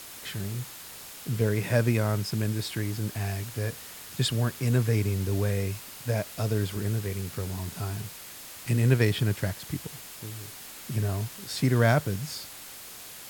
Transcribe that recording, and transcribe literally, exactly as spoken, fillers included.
very heavy on some industries and ag that just weren't innovating the way that others were innovating for a long time. And innovation attracts people. Mm-hmm. You know, Cedar Rapids